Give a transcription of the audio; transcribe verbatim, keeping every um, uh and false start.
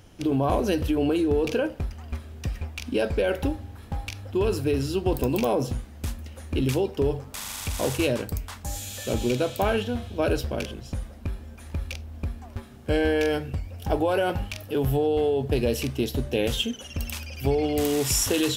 do mouse entre uma e outra e aperto duas vezes o botão do mouse. Ele voltou ao que era. Largura da página, várias páginas. É, agora eu vou pegar esse texto teste, vou selecionar